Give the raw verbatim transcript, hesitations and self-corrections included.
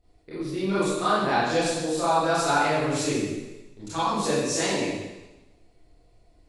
It was the most undigestible sawdust I ever received, and Tom said the same.